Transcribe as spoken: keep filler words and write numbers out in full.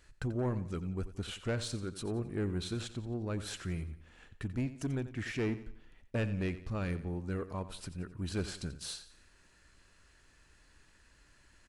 to warm them with the stress of its own irresistible life stream, to beat them into shape and make pliable their obstinate resistance.